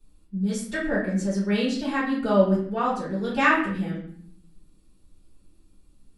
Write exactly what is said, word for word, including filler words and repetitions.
Mister Perkins has arranged to have you go with Walter to look after him."